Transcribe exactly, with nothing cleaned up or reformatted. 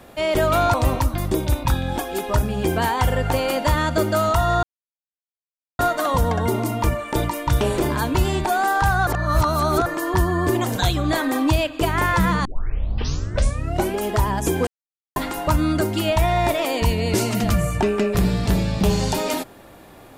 Pero, y por mi parte he dado todo. Amigo, no soy una muñeca. Tú le das cuenta cuando quieres.